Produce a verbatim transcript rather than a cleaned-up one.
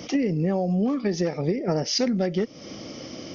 était néanmoins réservé à la seule baguette.